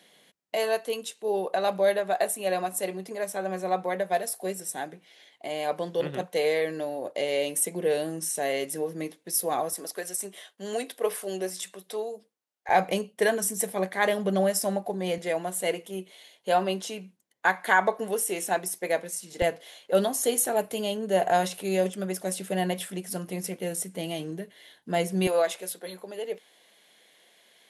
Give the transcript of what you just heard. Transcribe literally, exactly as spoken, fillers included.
Ela tem, tipo, ela aborda, va- assim, ela é uma série muito engraçada, mas ela aborda várias coisas, sabe? É, abandono Uhum. paterno, é, insegurança, é, desenvolvimento pessoal, assim, umas coisas, assim, muito profundas, e, tipo, tu a- entrando, assim, você fala, caramba, não é só uma comédia, é uma série que realmente acaba com você, sabe? Se pegar pra assistir direto. Eu não sei se ela tem ainda, acho que a última vez que eu assisti foi na Netflix, eu não tenho certeza se tem ainda, mas, meu, eu acho que eu super recomendaria.